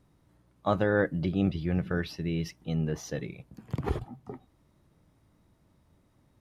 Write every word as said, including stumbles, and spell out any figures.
Other deemed universities in the city.